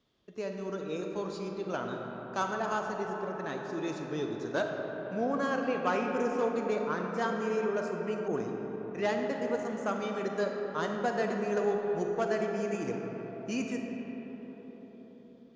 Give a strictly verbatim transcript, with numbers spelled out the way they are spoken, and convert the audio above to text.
ആയിരത്തി അഞ്ഞൂറ് A four ഷീറ്റുകളാണ് കമലഹാസന്റെ ചിത്രത്തിനായി സുരേഷ് ഉപയോഗിച്ചത്. മൂന്നാറിലെ വൈബ് റിസോർട്ടിന്റെ അഞ്ചാം നിലയിലുള്ള സ്വിമ്മിംഗ് പൂളിൽ രണ്ട് ദിവസം സമയമെടുത്ത് അൻപതടി നീളവും മുപ്പതടി വീതിയിലും ഈ ചിത്രം